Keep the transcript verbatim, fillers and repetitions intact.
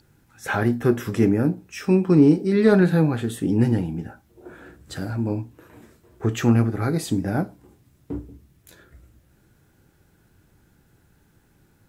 사 리터 두 개면 충분히 일 년을 사용하실 수 있는 양입니다. 자, 한번 보충을 해보도록 하겠습니다.